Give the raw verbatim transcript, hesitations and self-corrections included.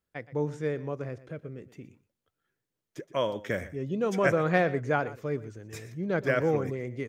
Like both said, Mother has peppermint tea. Oh, okay. Yeah, you know Mother don't have exotic flavors in there. You're not gonna go in there and get